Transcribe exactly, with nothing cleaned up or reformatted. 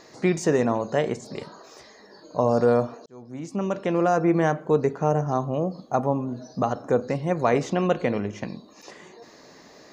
Speed से देना होता है इसलिए। और जो बीस नंबर कैनुला अभी मैं आपको दिखा रहा हूँ, अब हम बात करते हैं बाईस नंबर कैनुलेशन।